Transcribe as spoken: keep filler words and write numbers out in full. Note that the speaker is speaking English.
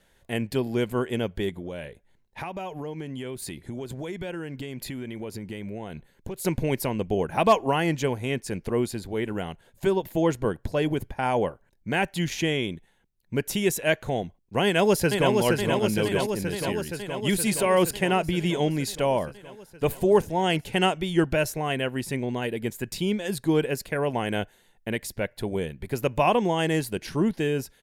and deliver in a big way. How about Roman Josi, who was way better in game two than he was in game one? Put some points on the board. How about Ryan Johansson throws his weight around? Philip Forsberg, play with power. Matt Duchene, Matthias Ekholm. Ryan Ellis has gone largely unnoticed in this series. U C Saros cannot be the only star. The fourth line cannot be your best line every single night against a team as good as Carolina and expect to win. Because the bottom line is, the truth is,